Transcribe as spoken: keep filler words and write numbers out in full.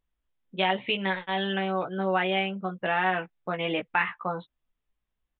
ya al final no, no vaya a encontrar, ponele paz con,